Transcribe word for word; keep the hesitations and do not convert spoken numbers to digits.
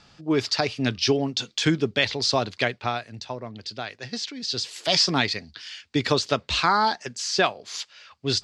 worth taking a jaunt to the battle site of Gate Pa in Tauranga today. The history is just fascinating because the pa itself was